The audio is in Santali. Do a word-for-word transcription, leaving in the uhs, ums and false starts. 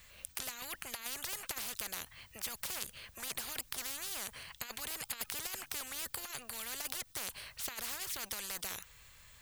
ᱠᱞᱟᱣᱩᱰ ᱱᱟᱭᱤᱱ ᱨᱮᱢ ᱛᱟᱦᱮᱸ ᱠᱟᱱᱟ ᱡᱚᱠᱷᱮᱡ ᱢᱤᱫ ᱦᱚᱲ ᱠᱤᱨᱤᱧᱤᱭᱟᱹ ᱟᱵᱚᱨᱮᱱ ᱟᱹᱠᱤᱞᱟᱱ ᱠᱟᱹᱢᱤᱭᱟᱹ ᱠᱚᱣᱟᱜ ᱜᱚᱲᱚ ᱞᱟᱹᱜᱤᱫ ᱛᱮ ᱥᱟᱨᱦᱟᱣᱮ ᱥᱚᱫᱚᱨ ᱞᱮᱫᱟ ᱾